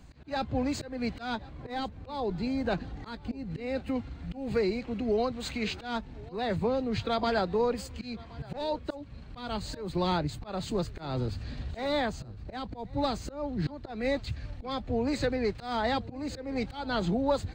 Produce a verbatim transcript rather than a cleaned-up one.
E a polícia militar é aplaudida aqui dentro do veículo, do ônibus que está levando os trabalhadores que voltam para seus lares, para suas casas. Essa é a população juntamente com a polícia militar, é a polícia militar nas ruas